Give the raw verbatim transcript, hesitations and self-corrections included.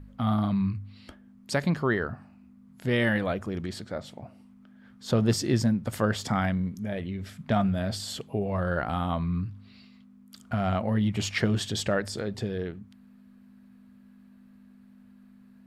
Um, second career, very likely to be successful. So this isn't the first time that you've done this, or um, uh, or you just chose to start uh, to